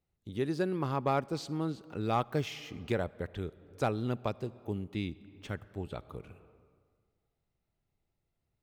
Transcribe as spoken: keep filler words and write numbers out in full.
ییٚلہِ زن مہابھارتس منٛز لاکش گِرٛہ پیٚٹھٕ ژلنہٕ پتہٕ کُنتی چھٹھ پوٗزا کٔر۔